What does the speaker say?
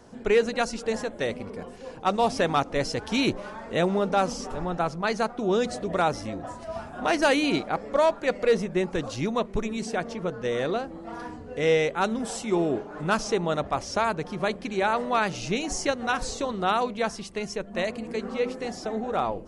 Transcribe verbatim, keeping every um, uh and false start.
Empresa de assistência técnica. A nossa Hematece aqui é uma das, é uma das mais atuantes do Brasil. Mas aí, a própria presidenta Dilma, por iniciativa dela, é, anunciou na semana passada que vai criar uma Agência Nacional de Assistência Técnica e de Extensão Rural.